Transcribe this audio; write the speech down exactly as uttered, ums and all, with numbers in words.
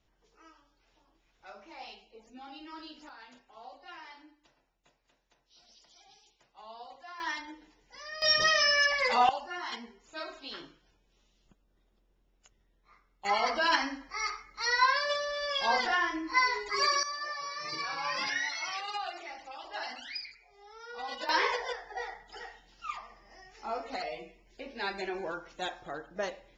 Okay, it's noni noni time. All done. All done. All done. Sophie. All done. All done. Oh, yes, all done. All done? Okay, it's not going to work, that part, but